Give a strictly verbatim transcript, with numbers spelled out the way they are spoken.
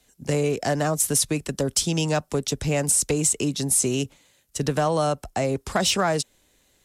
They announced this week that they're teaming up with Japan's space agency to develop a pressurized